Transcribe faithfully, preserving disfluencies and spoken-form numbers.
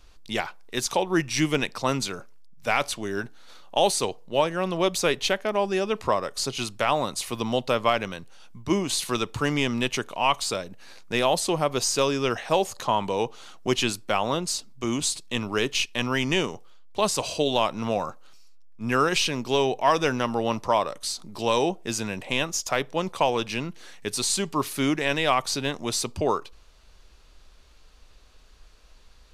Yeah, it's called Rejuvenate Cleanser. That's weird. Also, while you're on the website, check out all the other products, such as Balance for the multivitamin, Boost for the premium nitric oxide. They also have a cellular health combo, which is Balance, Boost, Enrich, and Renew, plus a whole lot more. Nourish and Glow are their number one products. Glow is an enhanced type one collagen. It's a superfood antioxidant with support.